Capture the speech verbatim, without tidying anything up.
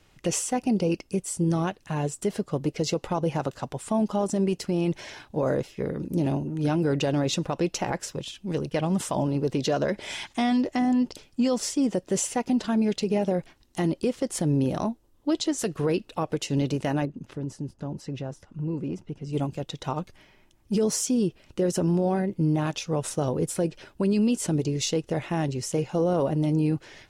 The second date, it's not as difficult because you'll probably have a couple phone calls in between, or if you're, you know, younger generation, probably text, which really get on the phone with each other. And, and you'll see that the second time you're together, and if it's a meal, which is a great opportunity, then I, for instance, don't suggest movies because you don't get to talk. You'll see there's a more natural flow. It's like when you meet somebody, you shake their hand, you say hello, and then you